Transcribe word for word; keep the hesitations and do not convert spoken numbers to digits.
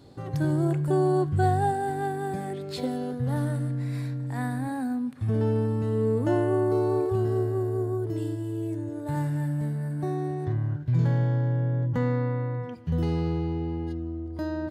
Turku bercela, ampunilah.